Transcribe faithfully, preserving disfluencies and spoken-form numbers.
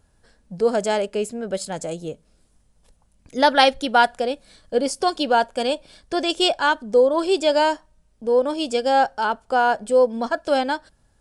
दो हज़ार इक्कीस में बचना चाहिए। लव लाइफ की बात करें, रिश्तों की बात करें तो देखिए आप दोनों ही जगह दोनों ही जगह आपका जो महत्व है ना